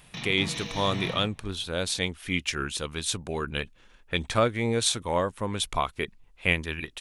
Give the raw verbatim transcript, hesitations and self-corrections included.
gazed upon the unprepossessing features of his subordinate, and tugging a cigar from his pocket, handed it